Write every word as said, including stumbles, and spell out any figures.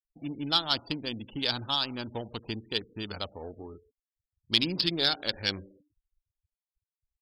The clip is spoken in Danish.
en, en lang række ting, der indikerer, at han har en eller anden form for kendskab til, hvad der er foregået. Men en ting er, at han